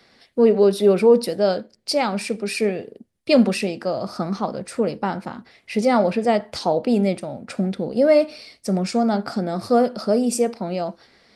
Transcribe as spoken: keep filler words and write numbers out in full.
我我有时候觉得这样是不是并不是一个很好的处理办法？实际上我是在逃避那种冲突，因为怎么说呢？可能和和一些朋友。